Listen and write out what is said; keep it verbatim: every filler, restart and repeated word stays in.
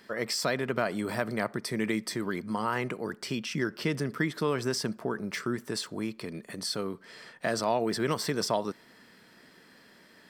We're excited about you having the opportunity to remind or teach your kids and preschoolers this important truth this week. And, and so, as always, we don't see this all the